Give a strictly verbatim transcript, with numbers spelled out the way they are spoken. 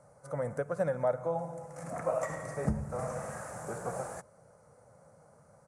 Comenté pues en el marco...